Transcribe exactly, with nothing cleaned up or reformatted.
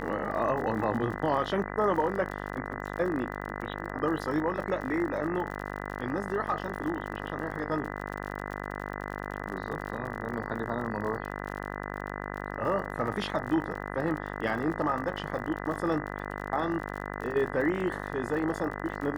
آه ما ما عشان كده أنا باقول لك أنت بتسألني أنت مش الدوري السعودي، باقول لك لأ ليه؟ لأنه الناس دي رايحة عشان فلوس مش عشان أي حاجة تانية. بالظبط اه ده اللي بيخلي فعلا الموضوع وحش. اه فمفيش حدوته، فاهم؟ يعني انت ما عندكش حدوت مثلا عن آه، تاريخ زي مثلا تاريخ نادي